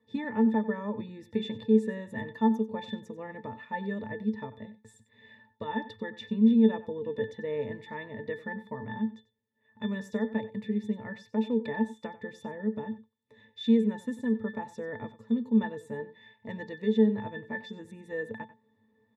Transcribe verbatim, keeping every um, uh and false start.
Here on Fabrel, we use patient cases and consult questions to learn about high-yield I D topics, but we're changing it up a little bit today and trying a different format. I'm going to start by introducing our special guest, Doctor Saira Butt. She is an assistant professor of clinical medicine in the Division of Infectious Diseases at